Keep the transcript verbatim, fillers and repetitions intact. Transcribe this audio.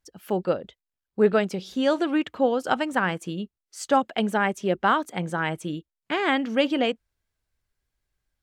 for good. We're going to heal the root cause of anxiety, stop anxiety about anxiety, and regulate